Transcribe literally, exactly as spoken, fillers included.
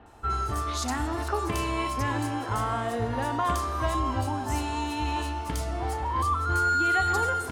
Sterne, Kometen, alle machen Musik.